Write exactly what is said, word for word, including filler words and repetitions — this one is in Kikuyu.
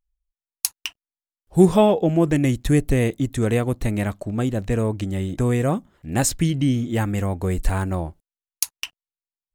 Huho ũmũthĩ nĩ ituĩte itua rĩa gũteng'era kuma irathĩro nginya ithũĩro na spidi ya mĩrongo ĩtano.